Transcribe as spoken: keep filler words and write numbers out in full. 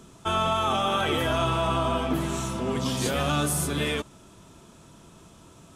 Участлив